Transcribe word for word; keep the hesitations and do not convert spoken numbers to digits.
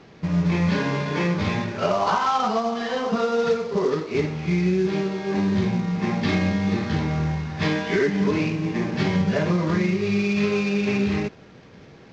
I'll never forget you. Your sweet memory.